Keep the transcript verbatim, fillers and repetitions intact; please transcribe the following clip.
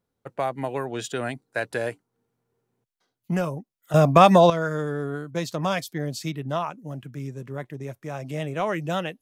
what Bob Mueller was doing that day? No. Uh, Bob Mueller, based on my experience, he did not want to be the director of the F B I again. He'd already done it